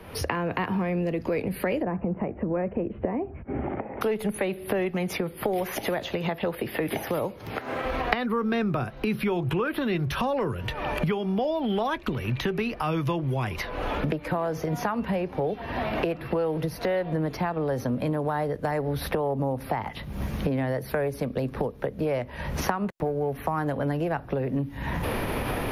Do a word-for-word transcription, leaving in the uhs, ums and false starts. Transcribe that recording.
um, at home that are gluten-free that I can take to work each day. Gluten-free food means you're forced to actually have healthy food as well. And remember, if you're gluten intolerant, you're more likely to be overweight. Because in some people, it will disturb the metabolism in a way that they will store more fat. You know, that's very simply put. But yeah, some people will find that when they give up gluten,